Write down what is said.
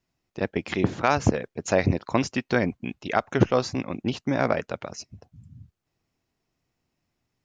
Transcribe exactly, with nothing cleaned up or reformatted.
Der Begriff Phrase bezeichnet Konstituenten, die abgeschlossen und nicht mehr erweiterbar sind.